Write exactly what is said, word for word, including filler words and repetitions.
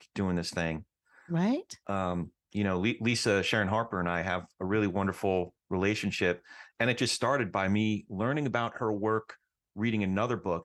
doing this thing. Right. Um, you know, Lisa Sharon Harper and I have a really wonderful relationship. And it just started by me learning about her work, reading another book.